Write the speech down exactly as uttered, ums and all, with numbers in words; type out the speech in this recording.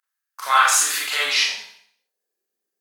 Classification.